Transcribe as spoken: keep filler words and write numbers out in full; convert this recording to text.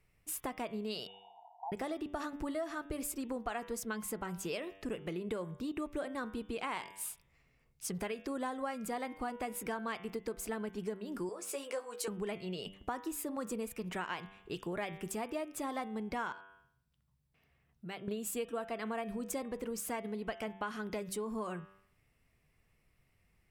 Setakat ini, negara di Pahang pula hampir seribu empat ratus mangsa banjir turut berlindung di dua puluh enam P P S. Sementara itu, laluan Jalan Kuantan Segamat ditutup selama tiga minggu sehingga hujung bulan ini bagi semua jenis kenderaan ekoran kejadian jalan mendap. Met Malaysia keluarkan amaran hujan berterusan melibatkan Pahang dan Johor.